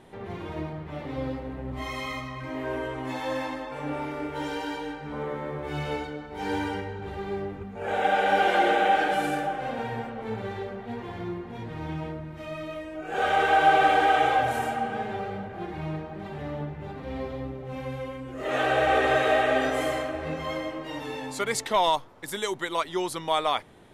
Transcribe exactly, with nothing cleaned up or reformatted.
So this car is a little bit like yours and my life.